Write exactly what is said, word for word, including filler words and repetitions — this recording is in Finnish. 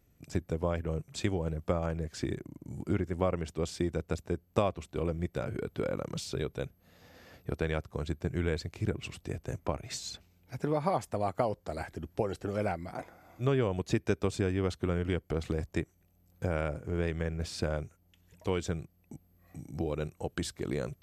sitten vaihdoin sivuaineen pääaineeksi. Yritin varmistua siitä, että tästä ei taatusti ole mitään hyötyä elämässä, joten, joten jatkoin sitten yleisen kirjallisuustieteen parissa. Lähtenyt vähän haastavaa kautta lähtenyt, ponnistunut elämään. No joo, mutta sitten tosiaan Jyväskylän ylioppilaslehti ää, vei mennessään toisen vuoden opiskelijan